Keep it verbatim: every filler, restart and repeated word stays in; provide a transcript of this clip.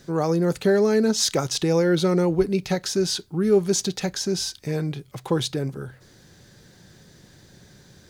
Raleigh, North Carolina, Scottsdale, Arizona, Whitney, Texas, Rio Vista, Texas, and of course Denver.